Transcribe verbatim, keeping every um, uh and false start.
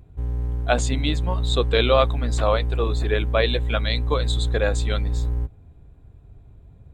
Asimismo, Sotelo ha comenzado a introducir el baile flamenco en sus creaciones.